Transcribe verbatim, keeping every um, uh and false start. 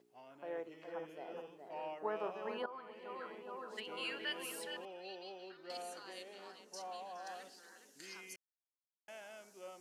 clarity comes in, where the real you, the you that's stood beside God comes